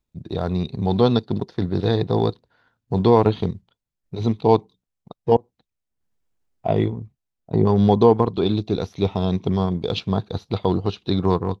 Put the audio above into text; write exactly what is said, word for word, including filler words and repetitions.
يعني موضوع إنك تموت في البداية دوّة موضوع رخم، لازم تقعد تقعد أيوه، أيوه، وموضوع برضه قِلّة الأسلحة، يعني أنت ما بيبقاش معاك أسلحة والوحوش بتجري وراك.